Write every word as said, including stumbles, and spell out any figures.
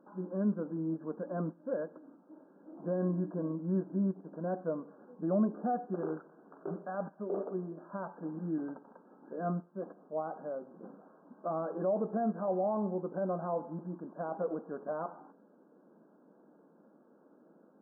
the ends of these with the M six, then you can use these to connect them. The only catch is you absolutely have to use the M six flatheads. Uh, it all depends how long, will depend on how deep you can tap it with your tap.